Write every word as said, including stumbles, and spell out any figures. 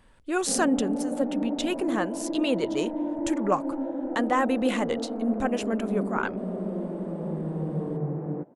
Your sentence is that you be taken hence immediately to the block, and there be beheaded in punishment of your crime.